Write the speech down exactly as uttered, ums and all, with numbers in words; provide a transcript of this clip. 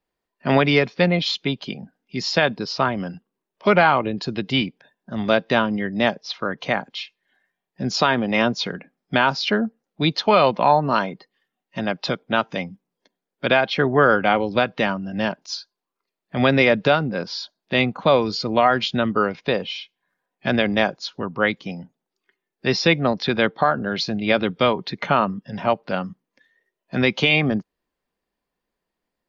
And when he had finished speaking, he said to Simon, "Put out into the deep, and let down your nets for a catch." And Simon answered, "Master, we toiled all night, and have took nothing. But at your word I will let down the nets." And when they had done this, they enclosed a large number of fish, and their nets were breaking. They signaled to their partners in the other boat to come and help them. And they came and